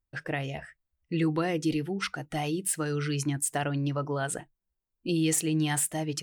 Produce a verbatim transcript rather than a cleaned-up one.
В краях любая деревушка таит свою жизнь от стороннего глаза. И если не оставить